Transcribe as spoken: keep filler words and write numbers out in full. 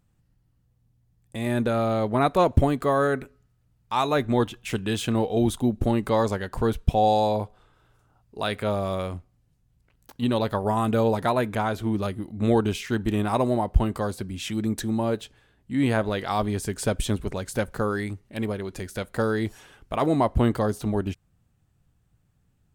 And uh, when I thought point guard, I like more t- traditional old school point guards like a Chris Paul, like a, you know, like a Rondo. Like I like guys who like more distributing. I don't want my point guards to be shooting too much. You have like obvious exceptions with like Steph Curry. Anybody would take Steph Curry, but I want my point guards to more. Dis-